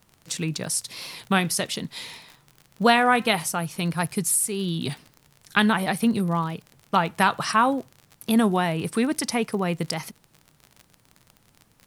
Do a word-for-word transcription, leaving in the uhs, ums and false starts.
Literally just my own perception. Where I guess I think I could see, and I, I think you're right, like that, how, in a way, if we were to take away the death